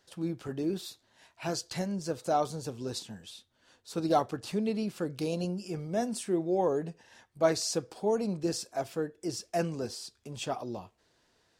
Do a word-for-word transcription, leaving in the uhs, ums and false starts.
we produce has tens of thousands of listeners. So the opportunity for gaining immense reward by supporting this effort is endless, inshaAllah.